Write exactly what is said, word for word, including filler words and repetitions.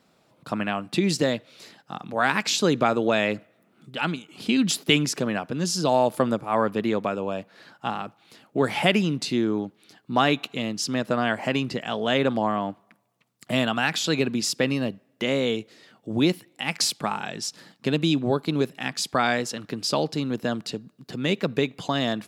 coming out on Tuesday. Um, we're actually, by the way, I mean, huge things coming up. And this is all from the Power of Video, by the way. Uh, we're heading to, Mike and Samantha and I are heading to L A tomorrow. And I'm actually going to be spending a day with XPRIZE. Going to be working with XPRIZE and consulting with them to, to make a big plan